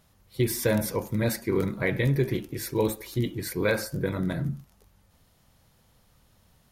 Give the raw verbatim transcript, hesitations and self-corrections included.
His sense of masculine identity is lost he is less than a man.